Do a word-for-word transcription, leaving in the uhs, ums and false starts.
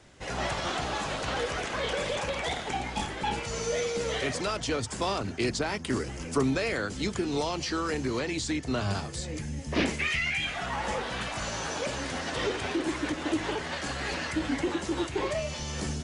It's not just fun, it's accurate. From there, you can launch her into any seat in the house.